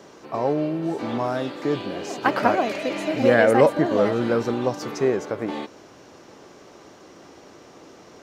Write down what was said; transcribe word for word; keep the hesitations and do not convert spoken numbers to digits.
Oh my goodness. I cried. Like, so yeah, a lot of people, there was a lot of tears. I think